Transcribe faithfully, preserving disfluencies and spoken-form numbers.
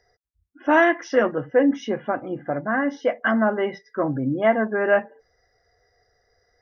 Faak sil de funksje fan ynformaasje-analyst kombinearre wurde